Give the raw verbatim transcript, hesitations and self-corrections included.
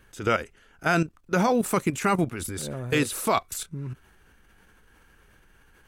today. And the whole fucking travel business yeah, is fucked. Mm.